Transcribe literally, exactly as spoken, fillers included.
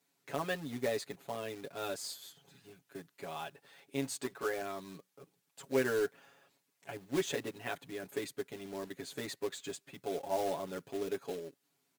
coming. You guys can find us, good God, Instagram, Twitter. I wish I didn't have to be on Facebook anymore because Facebook's just people all on their political